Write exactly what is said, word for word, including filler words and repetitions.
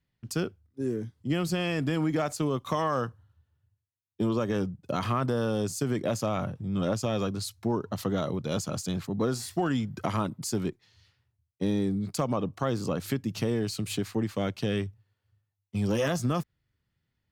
tip. Yeah. You know what I'm saying? Then we got to a car. It was like a, a Honda Civic S I. You know, S I is like the sport. I forgot what the S I stands for, but it's a sporty a Honda Civic. And talking about the price, it's like fifty K or some shit, forty-five K. And he was like, yeah, that's nothing.